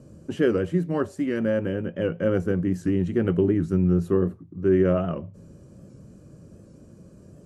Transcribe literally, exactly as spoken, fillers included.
Share that. She's more C N N and M S N B C, and she kind of believes in the sort of the uh,